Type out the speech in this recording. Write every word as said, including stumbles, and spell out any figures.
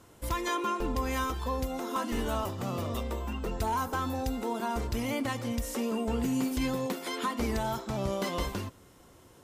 Fanya mambo yako hadi raha. Baba Mungu napenda jinsi ulivyo hadi raha.